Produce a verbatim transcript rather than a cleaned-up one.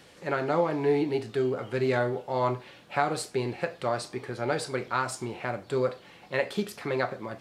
And I know I need to do a video on how to spend hit dice, because I know somebody asked me how to do it and it keeps coming up at my